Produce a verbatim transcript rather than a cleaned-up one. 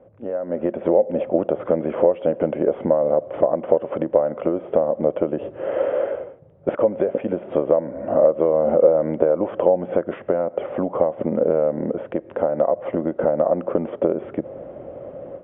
Ja, mir geht es überhaupt nicht gut, das können Sie sich vorstellen. Ich bin natürlich erstmal, habe Verantwortung für die beiden Klöster, habe natürlich, es kommt sehr vieles zusammen. Also ähm, der Luftraum ist ja gesperrt, Flughafen, ähm, es gibt keine Abflüge, keine Ankünfte, es gibt